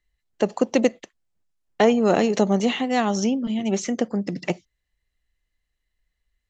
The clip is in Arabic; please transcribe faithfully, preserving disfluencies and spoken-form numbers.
طب كنت بت ايوه ايوه، طب ما دي حاجة عظيمة يعني، بس انت كنت بتأكد